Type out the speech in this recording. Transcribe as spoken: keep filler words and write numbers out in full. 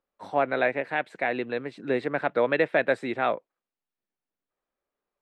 คอนอะไรคล้ายๆ Skyrim เลยไม่เลยใช่ไหมครับแต่ว่าไม่ได้แฟนตาซีเท่า